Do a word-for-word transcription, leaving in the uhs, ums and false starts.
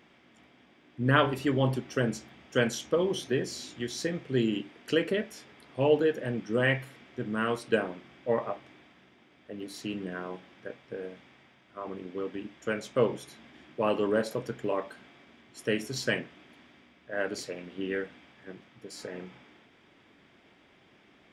Now if you want to trans transpose this, you simply click it, hold it and drag the mouse down or up. And you see now that the harmony will be transposed, while the rest of the clock stays the same. Uh, the same here and the same